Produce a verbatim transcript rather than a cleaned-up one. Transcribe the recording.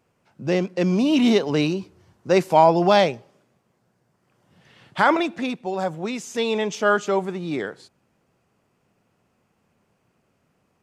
then immediately they fall away. How many people have we seen in church over the years